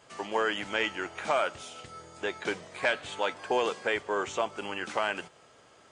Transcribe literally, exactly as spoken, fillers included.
from where you made your cuts that could catch like toilet paper or something when you're trying to